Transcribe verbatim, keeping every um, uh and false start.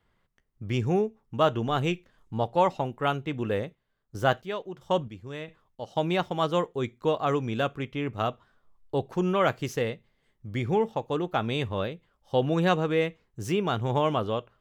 বিহু বা দুমাহীক মকৰ সংক্ৰান্তি বোলে জাতীয় উৎসৱ বিহুৱে অসমীয়া সমাজৰ ঐক্য আৰু মিলা-প্ৰীতিৰ ভাৱ অক্ষুণ্ণ ৰাখিছে বিহুৰ সকলো কামেই হয় সমূহীয়াভাৱে যি মানুহৰ মাজত